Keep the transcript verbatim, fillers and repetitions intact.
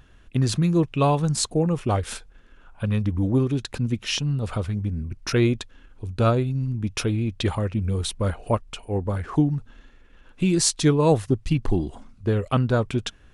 in his mingled love and scorn of life, and in the bewildered conviction of having been betrayed, of dying betrayed he hardly knows by what or by whom, he is still of the people, their undoubted,